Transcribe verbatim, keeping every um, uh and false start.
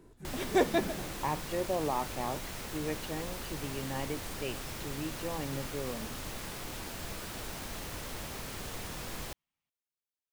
After the lockout, he returned to the United States to rejoin the Bruins.